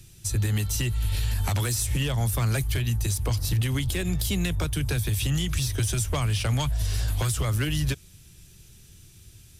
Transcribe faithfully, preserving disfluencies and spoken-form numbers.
C'est des métiers à Bressuire. Enfin, l'actualité sportive du week-end qui n'est pas tout à fait finie puisque ce soir, les Chamois reçoivent le leader.